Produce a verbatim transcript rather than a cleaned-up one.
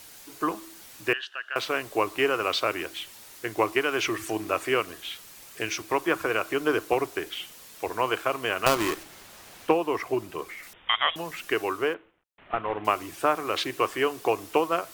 de esta casa en cualquiera de las áreas, en cualquiera de sus fundaciones, en su propia federación de deportes, por no dejarme a nadie, todos juntos. Tenemos que volver a normalizar la situación con toda